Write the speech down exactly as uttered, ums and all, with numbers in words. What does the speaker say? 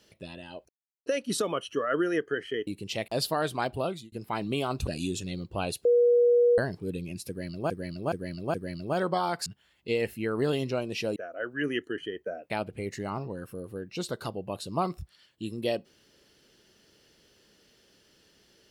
that out. Thank you so much, Joy. I really appreciate it. You can check. As far as my plugs, you can find me on Twitter. That username implies including Instagram and Lettergram and Lettergram and Lettergram and Letterboxd. If you're really enjoying the show, that I really appreciate that. Check out the Patreon, where for, for just a couple bucks a month, you can get